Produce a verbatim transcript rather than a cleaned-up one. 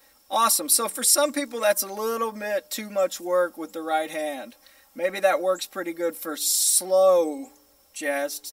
Awesome. So for some people that's a little bit too much work with the right hand. Maybe that works pretty good for slow jazz,